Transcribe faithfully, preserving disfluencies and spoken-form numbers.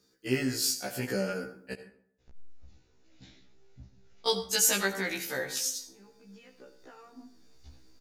is, I think, a... a well, December thirty-first.